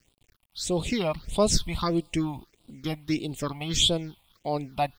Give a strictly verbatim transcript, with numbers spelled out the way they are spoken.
So here first we have to get the information on that